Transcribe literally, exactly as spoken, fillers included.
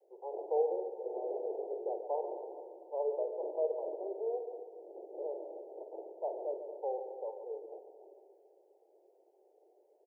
behind the shoulder, and I think it just got bumped, probably by some part of my finger, and that starts to fold itself through.